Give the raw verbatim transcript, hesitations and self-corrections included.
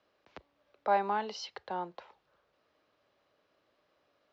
поймали сектантов